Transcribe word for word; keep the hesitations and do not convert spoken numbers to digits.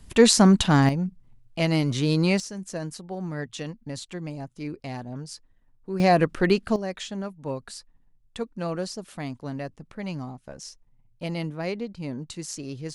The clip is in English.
After some time, an ingenious and sensible merchant, Mister Matthew Adams, who had a pretty collection of books, took notice of Franklin at the printing office and invited him to see his